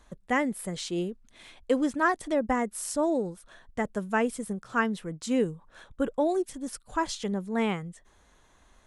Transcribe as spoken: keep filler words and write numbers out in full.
But then, says she, it was not to their bad souls that the vices and crimes were due, but only to this question of land.